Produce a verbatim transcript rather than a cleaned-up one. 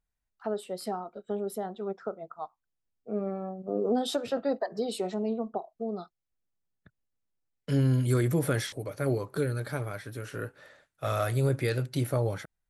他的学校的分数线就会特别高。嗯，那是不是对本地学生的一种保护呢？嗯，有一部分是吧，但我个人的看法是，就是，呃，因为别的地方网上